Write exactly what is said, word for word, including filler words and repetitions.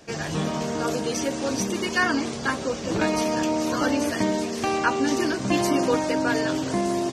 তবে দেশের পরিস্থিতির কারণে তা করতে পারছি না। সরি স্যার, আপনার জন্য কিছুই করতে পারলাম না।